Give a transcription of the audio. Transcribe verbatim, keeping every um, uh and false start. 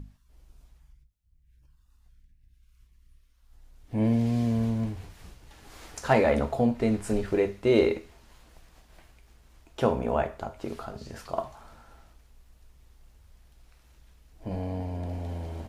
うーん、海外のコンテンツに触れて興味湧いたっていう感じですか？うーん、